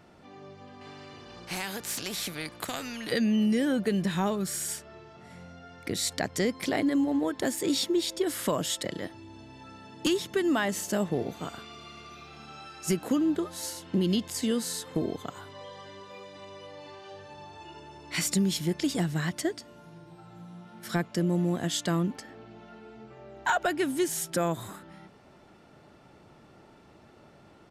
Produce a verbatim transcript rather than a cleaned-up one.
Herzlich willkommen im Nirgendhaus. Gestatte, kleine Momo, dass ich mich dir vorstelle. Ich bin Meister Hora. Secundus Minutius Hora. Hast du mich wirklich erwartet? Fragte Momo erstaunt. Aber gewiss doch.